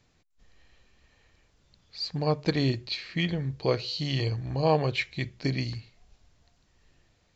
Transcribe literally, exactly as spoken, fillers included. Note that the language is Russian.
смотреть фильм плохие мамочки три